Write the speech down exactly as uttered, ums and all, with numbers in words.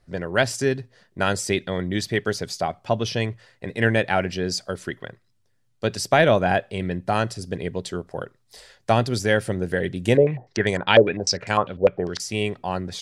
been arrested, non-state-owned newspapers have stopped publishing, and internet outages are frequent. But despite all that, Eamon Thant has been able to report. Thant was there from the very beginning, giving an eyewitness account of what they were seeing on the